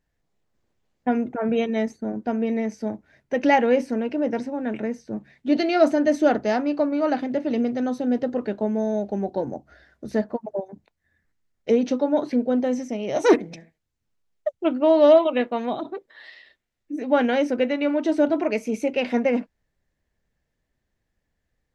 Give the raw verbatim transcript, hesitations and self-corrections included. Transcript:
Tam- También eso, también eso. Está claro, eso, no hay que meterse con el resto. Yo he tenido bastante suerte. A mí conmigo la gente felizmente no se mete porque como, como, como. O sea, es como, he dicho como cincuenta veces seguidas. Porque como, como, porque como. Sí, bueno, eso, que he tenido mucha suerte porque sí sé que hay gente que